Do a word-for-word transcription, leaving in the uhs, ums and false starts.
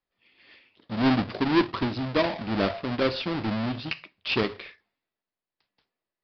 Il est le premier président de la Fondation de musique tchèque.